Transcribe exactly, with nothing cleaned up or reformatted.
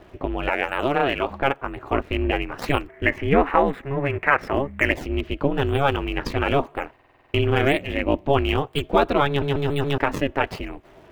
como la ganadora del Oscar a Mejor Film de Animación. Le siguió House Moving Castle, que le significó una nueva nominación al Oscar. En dos mil nueve llegó Ponyo y cuatro años Kase Tachino.